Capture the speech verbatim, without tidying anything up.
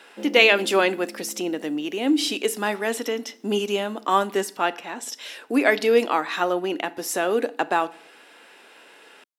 Today I'm joined with Christina the Medium. She is my resident medium on this podcast. We are doing our Halloween episode about